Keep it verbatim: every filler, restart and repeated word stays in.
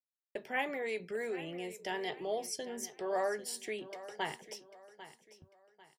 The primary brewing is done at Molson's Burrard Street plant.